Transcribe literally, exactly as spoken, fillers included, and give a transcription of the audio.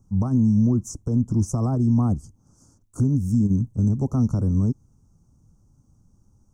bani mulți pentru salarii mari, când vin, în epoca în care noi